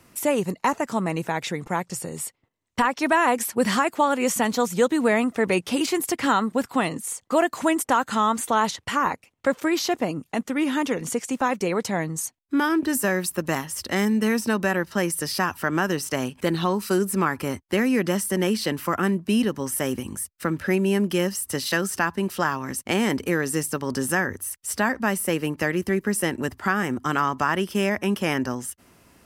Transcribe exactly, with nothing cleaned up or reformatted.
safe, and ethical manufacturing practices. Pack your bags with high-quality essentials you'll be wearing for vacations to come with Quince. Go to quince.com slash pack for free shipping and three sixty-five day returns. Mom deserves the best, and there's no better place to shop for Mother's Day than Whole Foods Market. They're your destination for unbeatable savings, from premium gifts to show-stopping flowers and irresistible desserts. Start by saving thirty-three percent with Prime on all body care and candles.